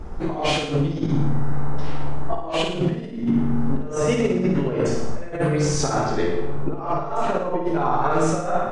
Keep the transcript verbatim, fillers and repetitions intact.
I should be. I should be. Does he need to do it every Saturday? Now, that cannot be our answer.